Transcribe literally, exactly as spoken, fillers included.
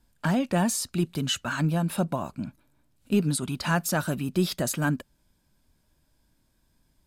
All das blieb den Spaniern verborgen. Ebenso die Tatsache, wie dicht das Land